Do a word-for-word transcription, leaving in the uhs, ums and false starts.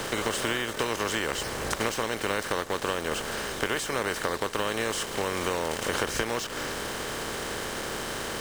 Hay que construir todos los días, no solamente una vez cada cuatro años, pero es una vez cada cuatro años cuando ejercemos